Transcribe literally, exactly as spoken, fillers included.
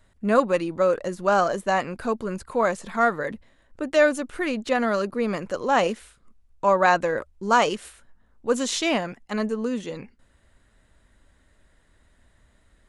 Nobody wrote as well as that in Copeland's chorus at Harvard, but there was a pretty general agreement that life, or rather life, was a sham and a delusion.